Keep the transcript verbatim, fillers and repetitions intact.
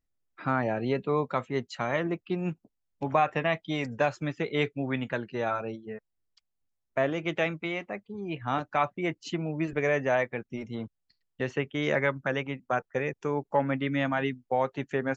हाँ यार, ये तो काफी अच्छा है, लेकिन वो बात है ना कि दस में से एक मूवी निकल के आ रही है। पहले के टाइम पे ये था कि हाँ, काफी अच्छी मूवीज वगैरह जाया करती थी। जैसे कि अगर हम पहले की बात करें तो कॉमेडी में हमारी बहुत ही फेमस